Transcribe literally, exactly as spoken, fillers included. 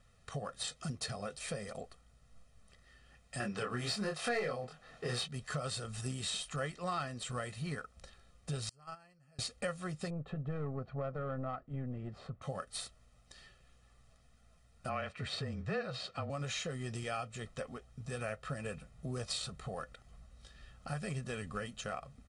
ports until it failed. And the reason it failed is because of these straight lines right here. Design has everything to do with whether or not you need supports. Now, after seeing this, I want to show you the object that, w that I printed with support. I think it did a great job.